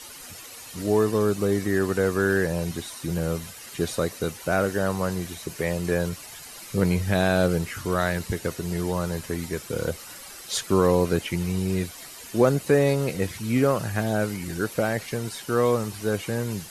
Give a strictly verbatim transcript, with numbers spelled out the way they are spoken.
warlord lady or whatever, and just, you know, just like the battleground one, you just abandon when you have and try and pick up a new one until you get the scroll that you need. One thing, if you don't have your faction scroll in possession,